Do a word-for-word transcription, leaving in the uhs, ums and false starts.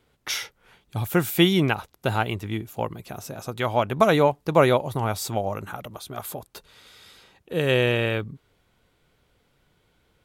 Jag har förfinat det här intervjuformen kan jag säga. Så att jag har, det är bara jag, det är bara jag och så har jag svaren här de som jag har fått. Eh,